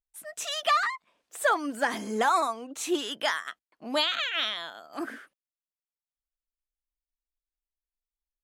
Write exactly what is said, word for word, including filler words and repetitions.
Tiger zum Salon-Tiger. Wow!